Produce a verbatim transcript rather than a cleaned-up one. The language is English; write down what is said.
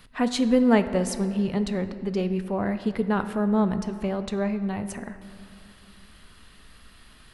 Had she been like this when he entered the day before, he could not for a moment have failed to recognize her.